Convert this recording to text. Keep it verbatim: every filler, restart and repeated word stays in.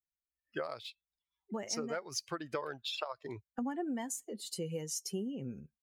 Gosh. What, so that, that was pretty darn shocking. And what a message to his team.